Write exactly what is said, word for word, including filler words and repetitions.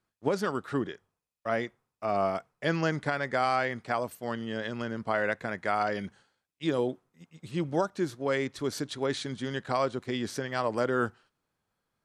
wasn't recruited, right? Uh, inland kind of guy in California, Inland Empire, that kind of guy. And, you know, he worked his way to a situation, junior college. Okay, you're sending out a letter